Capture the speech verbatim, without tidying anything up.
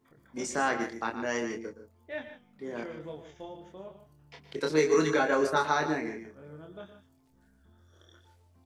bisa gitu, pandai gitu. Yeah, dia. Kita sebagai guru juga ada usahanya gitu.